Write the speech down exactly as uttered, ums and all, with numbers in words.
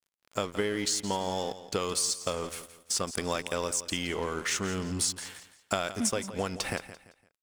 a very small dose of something like L S D or shrooms, uh, it's like one tenth.